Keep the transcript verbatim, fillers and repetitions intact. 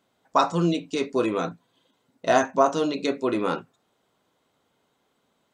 পাথর নিক্ষেপ পরিমাণ এক পাথর নিক্ষেপ পরিমাণ